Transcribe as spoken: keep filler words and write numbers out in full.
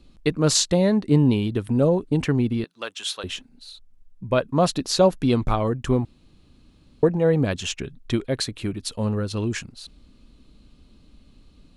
It must stand in need of no intermediate legislations, but must itself be empowered to employ ordinary magistrate to execute its own resolutions.